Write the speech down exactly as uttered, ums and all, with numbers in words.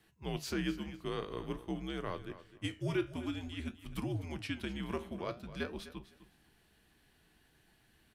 Ну, це є думка Верховної Ради. І уряд повинен їх в другому читанні врахувати для остаточного.